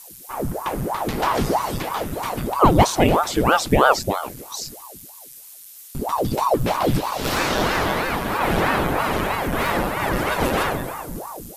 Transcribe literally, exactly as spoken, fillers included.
Listening to S B S News.